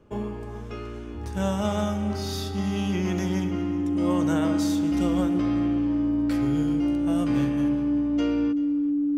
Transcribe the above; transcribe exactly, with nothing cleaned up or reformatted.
당신이 떠나시던 그 밤에